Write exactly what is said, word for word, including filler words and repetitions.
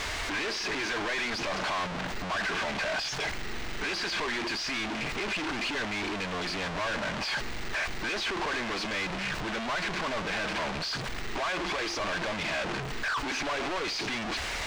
This is a Ratings dot com microphone test. This is for you to see if you could hear me in a noisy environment. This recording was made with the microphone of the headphones while placed on our dummy head, with my voice being